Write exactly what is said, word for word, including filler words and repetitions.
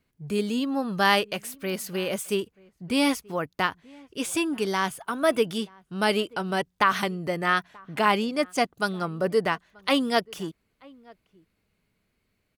Delhi Mumbai expressway ꯑꯁꯤ ꯗꯦꯁꯕꯣꯔꯗꯇ ꯏꯁꯤꯡ ꯒꯤꯂꯥꯁ ꯑꯃꯗꯒꯤ ꯃꯔꯤꯛ ꯑꯃ ꯇꯥꯍꯟꯗꯅ ꯒꯥꯔꯤꯅ ꯆꯠꯄ ꯉꯝꯕꯗꯨꯗ ꯑꯩ ꯉꯛꯈꯤ꯫